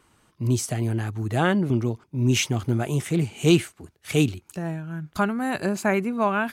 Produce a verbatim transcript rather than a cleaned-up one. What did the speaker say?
نیستن یا نبودن اون رو میشناختن و این خیلی حیف بود. خیلی دقیقاً. خانم سعیدی واقعا